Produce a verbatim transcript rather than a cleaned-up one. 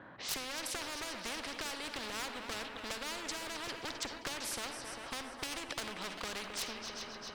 Share से हमर दीर्घकालिक लाभ पर लगाओल जा रहल उच्च कर सँ हम पीड़ित अनुभव करैत छी।